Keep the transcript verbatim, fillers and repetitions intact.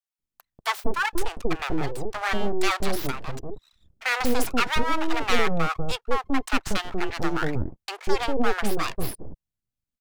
The fourteenth Amendment, the one Dale just cited, promises everyone in America equal protection under the law, including former slaves.